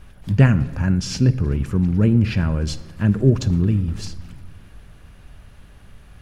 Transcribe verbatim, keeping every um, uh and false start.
damp and slippery from rain showers and autumn leaves.